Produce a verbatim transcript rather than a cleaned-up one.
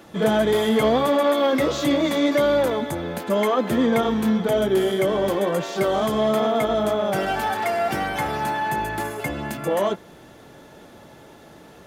دریا نشینم تا دلم دریا شود.